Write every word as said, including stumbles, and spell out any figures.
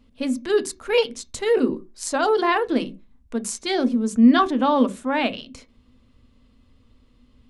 His boots creaked too, so loudly, but still he was not at all afraid.